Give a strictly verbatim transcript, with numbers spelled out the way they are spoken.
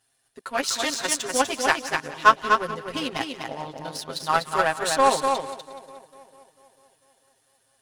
The question as to what exactly would happen when the P MET baldness was now forever solved.